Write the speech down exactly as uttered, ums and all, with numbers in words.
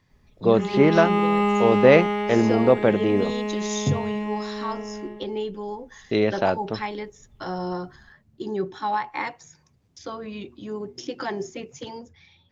Godzilla o de El Mundo so Perdido. Let me just show you how to enable sí, the Copilots uh, in your Power Apps. So you, you click on settings